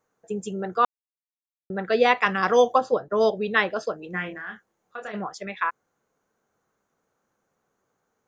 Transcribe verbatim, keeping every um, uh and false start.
จริงๆมันก็มันก็แยกกันนะโรคก็ส่วนโรควินัยก็ส่วนวินัยนะเข้าใจหมอใช่ไหมคะ